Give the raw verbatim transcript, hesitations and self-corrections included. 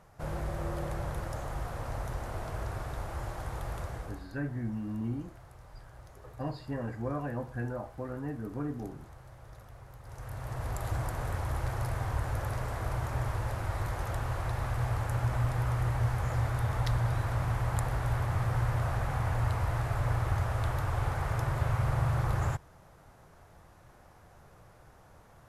Zagumny, ancien joueur et entraîneur polonais de volley-ball.